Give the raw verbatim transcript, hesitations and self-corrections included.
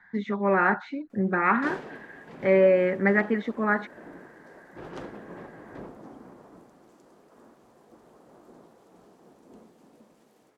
de chocolate em barra, é, mas aquele chocolate